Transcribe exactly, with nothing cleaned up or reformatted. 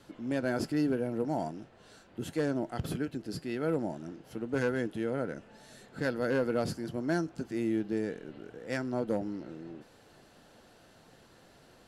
medan jag skriver en roman, då ska jag nog absolut inte skriva romanen, för då behöver jag inte göra det. Själva överraskningsmomentet är ju det, en av de